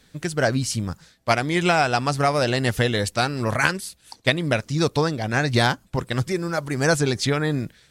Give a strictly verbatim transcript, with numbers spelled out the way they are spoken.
que es bravísima. Para mí es la, la más brava de la N F L. Están los Rams, que han invertido todo en ganar ya, porque no tienen una primera selección en